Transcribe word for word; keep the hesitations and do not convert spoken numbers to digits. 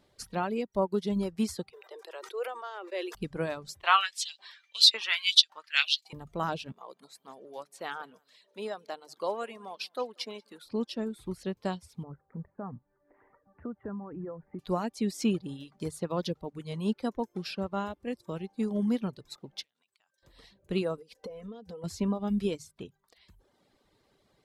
Australije pogođen je visokim temperaturama, veliki broj Australaca osvježenje će potražiti na plažama, odnosno u oceanu. Mi vam danas govorimo što učiniti u slučaju susreta s morskim psom. Čućemo i o situaciji u Siriji gdje se vođa pobunjenika pokušava pretvoriti u mirnodopskog čelnika. Prije ovih tema donosimo vam vijesti.